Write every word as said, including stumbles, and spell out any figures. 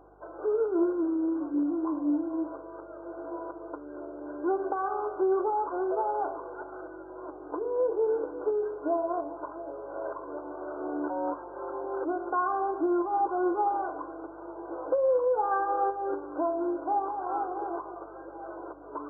Remind you of the love we are taken.